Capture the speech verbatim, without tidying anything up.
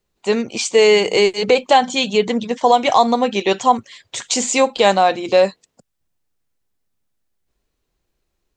ettim, işte e, beklentiye girdim gibi falan bir anlama geliyor. Tam Türkçesi yok yani haliyle.